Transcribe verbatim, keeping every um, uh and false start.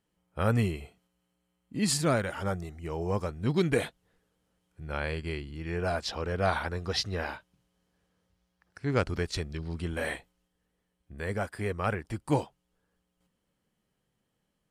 아니, 이스라엘의 하나님 여호와가 누군데 나에게 이래라 저래라 하는 것이냐? 그가 도대체 누구길래 내가 그의 말을 듣고